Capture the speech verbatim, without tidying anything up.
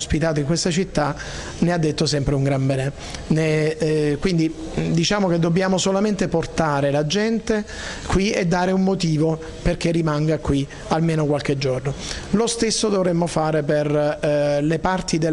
ospitato in questa città ne ha detto sempre un gran bene. Ne, eh, quindi diciamo che dobbiamo solamente portare la gente qui e dare un motivo perché rimanga qui almeno qualche giorno. Lo stesso dovremmo fare per eh, le parti del